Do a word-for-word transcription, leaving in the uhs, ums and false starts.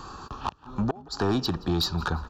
Боб, строитель, песенка.